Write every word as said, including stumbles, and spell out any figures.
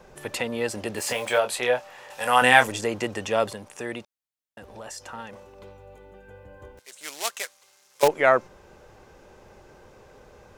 for ten years and did the same jobs here, and on average they did the jobs in thirty percent less time. If you look at boatyard